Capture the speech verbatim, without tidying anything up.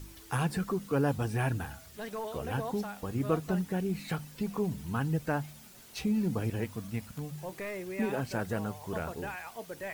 आजको कला बजारमा कलाको परिवर्तनकारी शक्तिको मान्यता क्षीण भइरहेको देख्नु निराशाजनक कुरा हो।